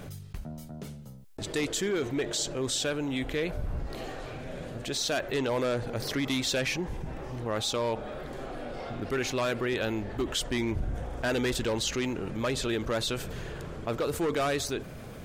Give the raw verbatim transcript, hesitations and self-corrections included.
It's day two of Mix oh seven U K. I've just sat in on a, a three D session where I saw the British Library and books being animated on screen, mightily impressive. I've got the four guys that